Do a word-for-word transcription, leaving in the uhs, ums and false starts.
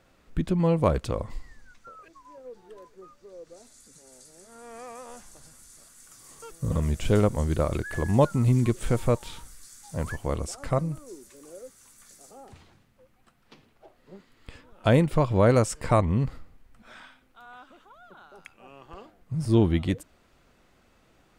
Bitte mal weiter. Ja, Michelle hat mal wieder alle Klamotten hingepfeffert. Einfach weil er es kann. Einfach weil er es kann. So, wie geht's?